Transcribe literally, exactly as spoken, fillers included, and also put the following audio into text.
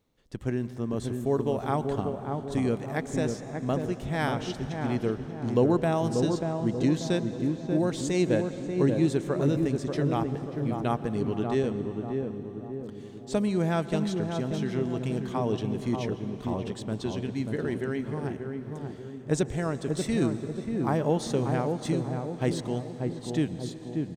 to put it into the most affordable outcome. So you have excess monthly cash that you can either lower balances, reduce it, or save it, or use it for other things that you're not, you've not been able to do. Some of you have youngsters. Youngsters are looking at college in the future. College expenses are going to be very, very high. As a parent of two, I also have two high school students.